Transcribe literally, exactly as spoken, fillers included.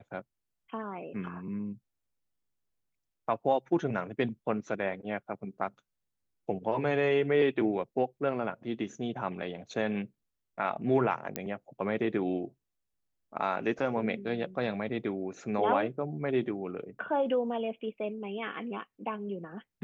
นะครับใช่อืค่ะมครับเพราะว่าพูดถึงหนังที่เป็นคนแสดงเนี่ยครับคุณตั๊กผมก็ไม่ได้ไม่ได้ดูแบบพวกเรื่องหลังๆที่ดิสนีย์ทำอะไรอย่างเช่นอ่ามู่หลานอย่างเงี้ยผมก็ไม่ได้ดูอ่า Little อื Mermaid ก็ยังก็ยังมไม่ได้ดู Snow แล้ว White ก็ไม่ได้ดูเลย เคยดูมาเลฟิเซนต์ไหมอ่ะอันเนี้ยดังอยู่นะ